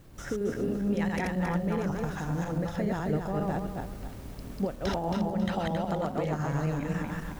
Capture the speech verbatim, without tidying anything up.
คือมีอาการนอนไม่หลับอะค่ะนอนไม่ค่อยหลับแล้วก็แบบปวดท้องปวดท้องตลอดเวลาอะไรอย่างเงี้ยค่ะ